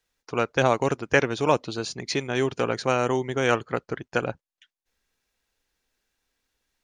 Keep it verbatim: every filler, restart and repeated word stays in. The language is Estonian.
Tuleb teha korda terves ulatuses ning sinna juurde oleks vaja ruumi ka jalgratturitele.